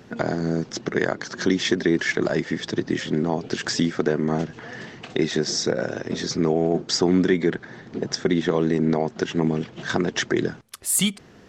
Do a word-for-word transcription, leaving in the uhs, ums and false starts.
Äh, das Projekt Klischee, der erste Live-Auftritt war in Naters, von dem her ist es, äh, ist es noch besonderer, jetzt für uns alle in Naters nochmal zu spielen. Seit